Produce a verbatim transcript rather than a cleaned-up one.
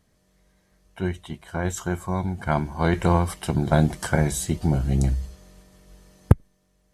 Durch die Kreisreform kam Heudorf zum Landkreis Sigmaringen.